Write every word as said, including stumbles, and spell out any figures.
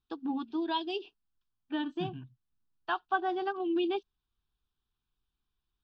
तो बहुत दूर आ गई घर से। तब पता चला मम्मी ने